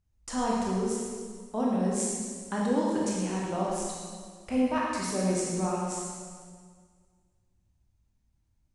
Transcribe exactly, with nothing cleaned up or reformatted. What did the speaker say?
Titles, honours, and all that he had lost, came back to Sir Isumbras.